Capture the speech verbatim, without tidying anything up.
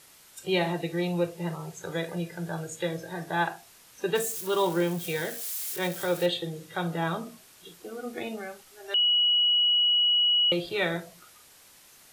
Yeah, it had the green wood paneling, so right when you come down the stairs, it had that. So this little room here, during Prohibition, you'd come down, just a little green room, and then here,